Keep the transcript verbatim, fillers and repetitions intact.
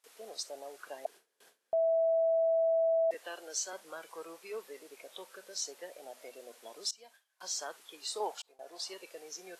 Pianost na Ukrajini. Секретар на САД Марко Рубио вели дека топката сега е натерен на Русија, а САД ќе ги соопшти на Русија дека нејзиниот